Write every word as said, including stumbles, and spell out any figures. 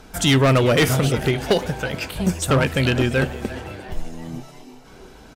After you run away from the people, I think it's the right thing to do there.